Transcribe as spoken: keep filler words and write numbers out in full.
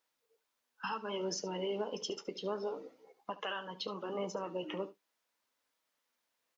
aho abayobozi bareba icyitwa ikibazo bataranacyumva neza bagahita